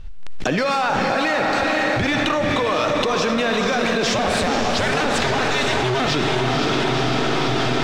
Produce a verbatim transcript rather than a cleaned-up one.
Алло, Олег, бери трубку, тоже мне олигарх лишился. Жириновский морденник не важен.